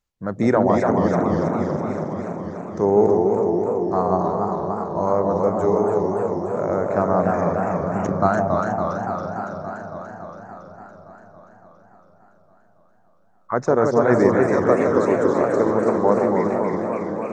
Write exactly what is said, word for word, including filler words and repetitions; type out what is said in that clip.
मैं पी रहा हूँ तो हाँ, और मतलब जो आ, क्या नाम है जो दाएं अच्छा रसमलाई दे रही है, सोचो आजकल मतलब बहुत ही